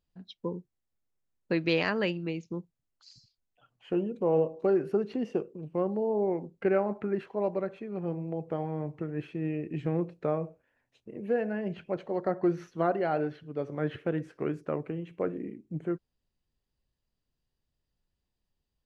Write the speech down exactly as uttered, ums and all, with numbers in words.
Tipo, foi bem além mesmo. Show de bola. Pois, Letícia, vamos criar uma playlist colaborativa, vamos montar uma playlist junto e tal. E ver, né? A gente pode colocar coisas variadas, tipo, das mais diferentes coisas e tal, que a gente pode ver.